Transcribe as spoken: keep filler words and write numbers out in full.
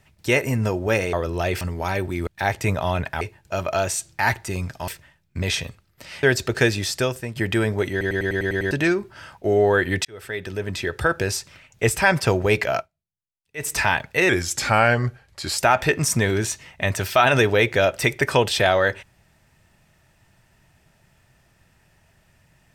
get in the way of our life and why we were acting on our, of us acting on mission. Whether it's because you still think you're doing what you're, you're, you're, you're to do, or you're too afraid to live into your purpose, it's time to wake up. It's time. It is time to stop hitting snooze and to finally wake up, take the cold shower,